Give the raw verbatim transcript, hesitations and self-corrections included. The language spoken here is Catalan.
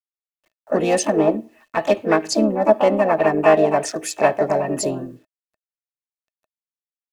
Curiosament, aquest màxim no depèn de la grandària del substrat o de l'enzim.